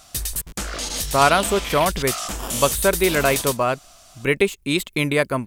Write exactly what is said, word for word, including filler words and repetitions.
ਸਤਾਰਾਂ ਸੌ ਚੋਂਹਠ ਵਿੱਚ ਬਕਸਰ ਦੀ ਲੜਾਈ ਤੋਂ ਬਾਅਦ ਬ੍ਰਿਟਿਸ਼ ਈਸਟ ਇੰਡੀਆ ਕੰਪਨੀ